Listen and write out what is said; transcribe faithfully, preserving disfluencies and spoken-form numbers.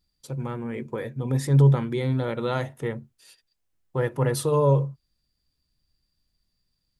hermano, y pues no me siento tan bien, la verdad, este, pues por eso